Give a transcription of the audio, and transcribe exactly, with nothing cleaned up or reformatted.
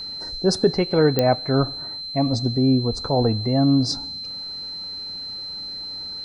This particular adapter happens to be what's called a D E N S